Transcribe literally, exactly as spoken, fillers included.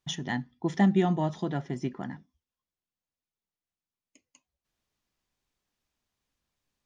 شدن. گفتم بیام باهات خداحافظی کنم.